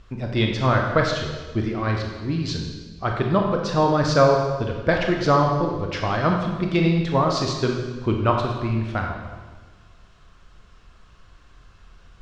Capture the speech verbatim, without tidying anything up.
At the entire question with the eyes of reason, I could not but tell myself that a better example of a triumphant beginning to our system could not have been found.